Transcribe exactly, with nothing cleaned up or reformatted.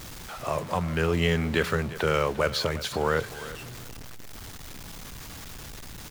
a, a million different uh, websites for it.